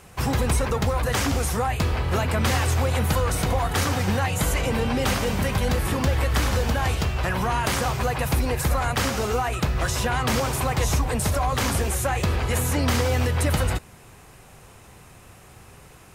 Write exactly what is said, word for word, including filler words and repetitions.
Proving to the world that you was right, like a match waiting for a spark to ignite. Sitting a minute and thinking if you'll make it through the night, and rise up like a phoenix flying through the light, or shine once like a shooting star losing sight. You see, man, the difference